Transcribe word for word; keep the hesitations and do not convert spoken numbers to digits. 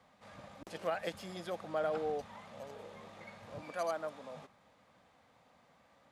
ekiyinza okumalawo omutawaana guno.